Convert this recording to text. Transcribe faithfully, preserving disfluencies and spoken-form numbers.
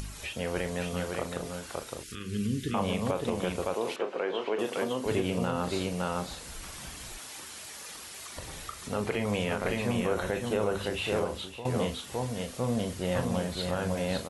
Вневременной временной поток. Внутренний а поток – это то, что происходит внутри нас. нас. Например, Например, бы хотелось еще вспомнить, вспомнить, помните, мы с вами